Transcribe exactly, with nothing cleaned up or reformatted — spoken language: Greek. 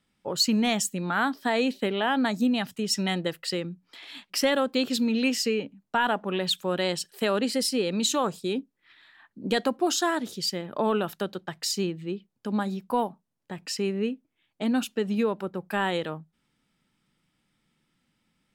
συναίσθημα θα ήθελα να γίνει αυτή η συνέντευξη. Ξέρω ότι έχεις μιλήσει πάρα πολλές φορές, θεωρείς εσύ, εμείς όχι, για το πώς άρχισε όλο αυτό το ταξίδι, το μαγικό ταξίδι ενός παιδιού από το Κάιρο.